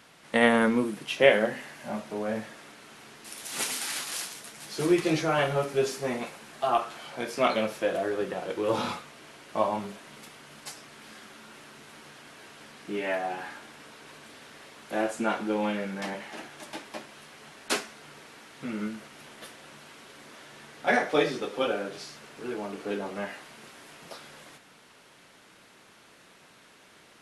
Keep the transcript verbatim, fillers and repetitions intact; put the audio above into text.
and move the chair out the way so we can try and hook this thing up. It's not going to fit, I really doubt it will. Um, yeah, that's not going in there. Hmm. I got places to put it, I just really wanted to put it on there.